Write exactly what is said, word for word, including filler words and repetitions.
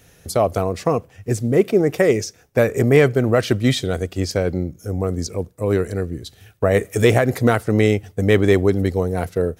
himself, Donald Trump, is making the case that it may have been retribution, I think he said in, in one of these earlier interviews, right? If they hadn't come after me, then maybe they wouldn't be going after